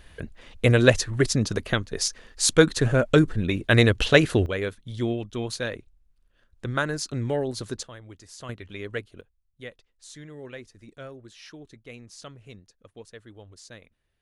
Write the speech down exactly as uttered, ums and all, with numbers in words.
in a letter written to the Countess, spoke to her openly and in a playful way of your D'Orsay. The manners and morals of the time were decidedly irregular, yet sooner or later the Earl was sure to gain some hint of what everyone was saying.